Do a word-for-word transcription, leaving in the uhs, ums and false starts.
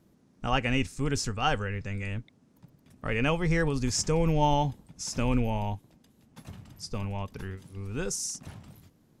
Not like I need food to survive or anything, game. Alright, and over here we'll do stone wall, stone wall, stone wall through this.